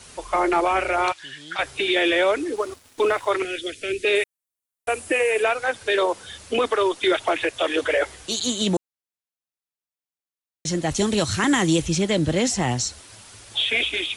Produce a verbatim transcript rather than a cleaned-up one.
Navarra, uh-huh. Castilla y León, y bueno, unas jornadas bastante, bastante largas, pero muy productivas para el sector, yo creo. Y, y, y... presentación riojana, diecisiete empresas. Sí, sí, sí.